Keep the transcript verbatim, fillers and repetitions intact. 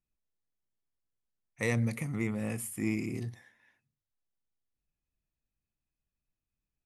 أيام ما كان بيمثل.